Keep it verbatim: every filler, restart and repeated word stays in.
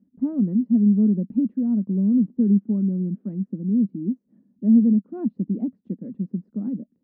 Parliament having voted a patriotic loan of thirty-four million francs of annuities, there had been a crush at the Exchequer to subscribe it.